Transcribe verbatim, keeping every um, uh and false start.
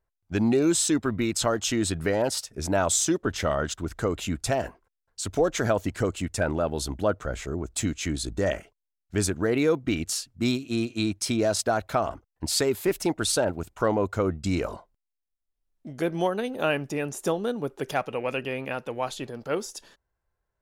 The new Super Beats Heart Chews Advanced is now supercharged with C O Q ten. Support your healthy C O Q ten levels and blood pressure with two chews a day. Visit RadioBeats, B E E T S dot com and save fifteen percent with promo code DEAL. Good morning, I'm Dan Stillman with the Capital Weather Gang at the Washington Post.